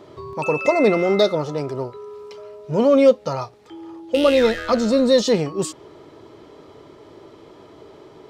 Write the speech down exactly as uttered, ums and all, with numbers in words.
まあこれ好みの問題かもしれんけど、ものによったらほんまにね味全然しへん薄